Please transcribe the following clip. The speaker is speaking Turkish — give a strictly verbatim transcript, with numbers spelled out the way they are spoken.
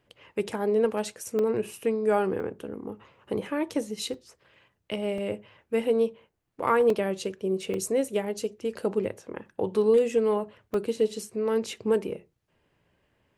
Ve kendini başkasından üstün görmeme durumu. Hani herkes eşit eee, ve hani aynı gerçekliğin içerisindeyiz. Gerçekliği kabul etme. O delusional bakış açısından çıkma diye